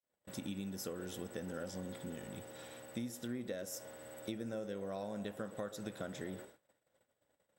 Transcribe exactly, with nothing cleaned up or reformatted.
to eating disorders within the wrestling community. These three deaths, even though they were all in different parts of the country,